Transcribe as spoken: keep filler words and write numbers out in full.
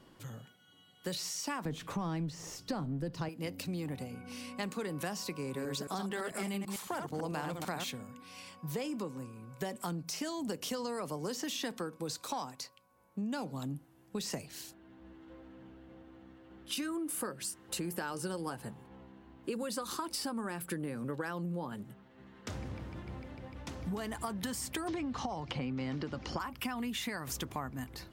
The savage crime stunned the tight-knit community and put investigators under an incredible amount of pressure. They believed that until the killer of Alyssa Shippert was caught, no one was safe. June first, two thousand eleven. It was a hot summer afternoon around one when a disturbing call came in to the Platte County Sheriff's Department.